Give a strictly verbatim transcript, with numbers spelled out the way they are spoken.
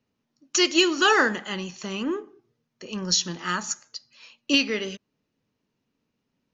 "Did you learn anything?" the Englishman asked, eager to hear.